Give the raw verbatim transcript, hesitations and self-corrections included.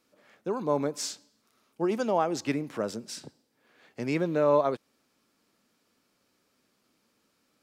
There were moments where even though I was getting presents, and even though I was